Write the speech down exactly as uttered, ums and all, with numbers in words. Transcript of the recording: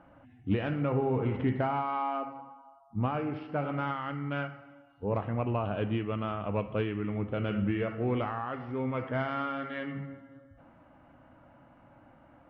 لأنه الكتاب ما يستغنى عنه. ورحم الله أديبنا أبا الطيب المتنبي يقول: أعز مكان